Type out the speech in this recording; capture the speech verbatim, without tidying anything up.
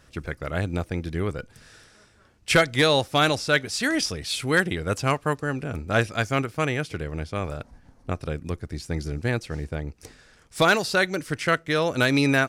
You pick that. I had nothing to do with it. Chuck Gill, final segment. Seriously, swear to you, that's how it programmed in. I, I found it funny yesterday when I saw that. Not that I look at these things in advance or anything. Final segment for Chuck Gill, and I mean that